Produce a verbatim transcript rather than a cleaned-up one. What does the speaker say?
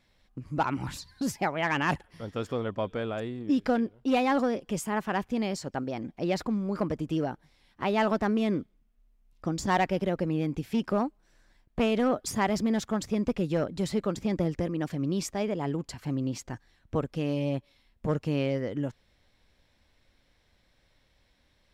vamos, o sea, voy a ganar. Entonces con el papel ahí... Y, con, y hay algo de, que Sara Faraz tiene eso también. Ella es como muy competitiva. Hay algo también con Sara que creo que me identifico, pero Sara es menos consciente que yo. Yo soy consciente del término feminista y de la lucha feminista, porque... porque los